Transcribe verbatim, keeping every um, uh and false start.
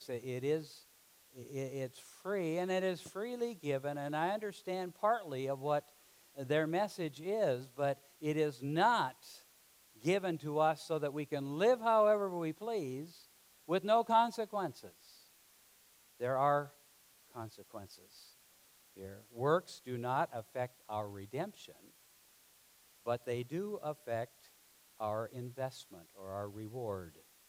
It is, it's free, and it is freely given, and I understand partly of what their message is, but it is not given to us so that we can live however we please with no consequences. There are consequences here. Works do not affect our redemption, but they do affect our investment or our reward